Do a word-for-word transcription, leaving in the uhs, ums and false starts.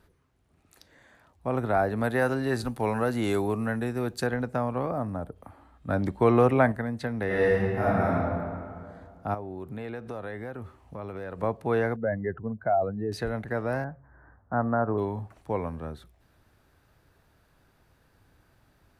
వాళ్ళకి రాజమర్యాదలు చేసిన పులంరాజు ఏ ఊరు నుండి ఇది వచ్చారండి తమరు అన్నారు. నందికొల్లూరు లంక నుంచండి. ఆ ఊరిని వెళ్ళే దొరయ్య గారు వాళ్ళ వీరబాబు పోయాక బెంగెట్టుకుని కాలం చేశాడంట కదా అన్నారు పులంరాజు.